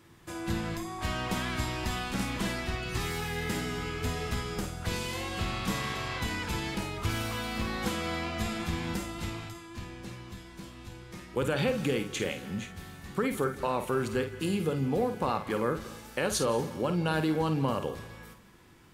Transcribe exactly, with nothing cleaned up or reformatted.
With a headgate change, Priefert offers the even more popular S O one ninety-one model.